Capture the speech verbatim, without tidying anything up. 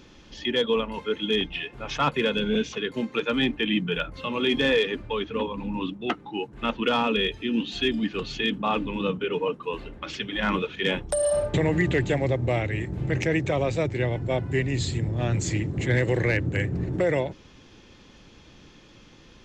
si regolano per legge. La satira deve essere completamente libera. Sono le idee che poi trovano uno sbocco naturale e un seguito se valgono davvero qualcosa. Massimiliano da Firenze. Sono Vito e chiamo da Bari. Per carità, la satira va benissimo, anzi ce ne vorrebbe, però